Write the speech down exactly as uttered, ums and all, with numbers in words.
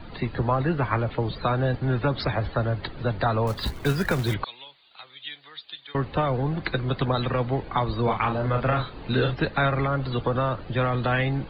እቲ ትማሊ ዝሓለፈ ውሳነ ንዘብፅሕ ሰነድ ዘዳለወት እዚ ከምዚ ኢሉ ከሎ ኣብ ዩኒቨርሲቲ ጆርጅታውን ቅድሚ ትማሊ ረቡዕ ኣብ ዝወዓለ መድረኽ ልእኽቲ ኣየርላንድ ዝኾና ጀራልዳይን